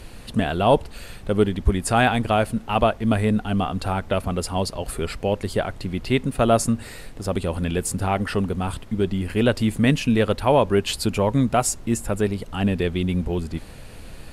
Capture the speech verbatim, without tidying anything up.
nicht mehr erlaubt. Da würde die Polizei eingreifen, aber immerhin einmal am Tag darf man das Haus auch für sportliche Aktivitäten verlassen. Das habe ich auch in den letzten Tagen schon gemacht, über die relativ menschenleere Tower Bridge zu joggen. Das ist tatsächlich eine der wenigen positiven